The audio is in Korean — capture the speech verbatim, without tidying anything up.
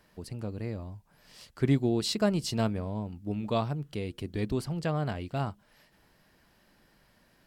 생각을 해요. 그리고 시간이 지나면 몸과 함께 이렇게 뇌도 성장한 아이가